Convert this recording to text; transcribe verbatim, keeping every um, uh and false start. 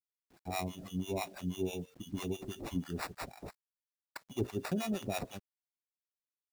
um, and, you, and you will be able to achieve your success. With return on investment,